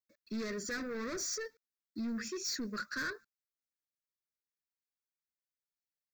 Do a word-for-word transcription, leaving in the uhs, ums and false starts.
Yerza ɣur-s, yewwet-it s ubeqqa.